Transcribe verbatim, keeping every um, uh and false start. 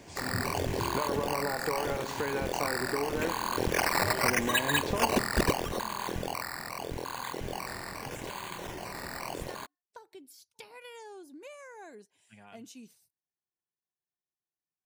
Gotta run on that door, gotta spray that side of the door there. And the mantle. Fucking stared at those mirrors! And she